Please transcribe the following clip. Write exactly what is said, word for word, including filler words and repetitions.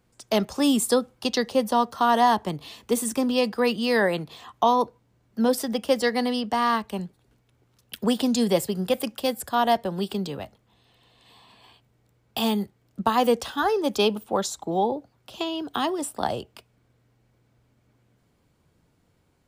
And please still get your kids all caught up. And this is going to be a great year. And all most of the kids are going to be back. And we can do this. We can get the kids caught up and we can do it. And by the time the day before school came, I was like,